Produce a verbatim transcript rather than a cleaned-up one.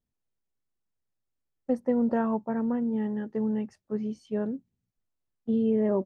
Pues tengo un trabajo para mañana, tengo una exposición y debo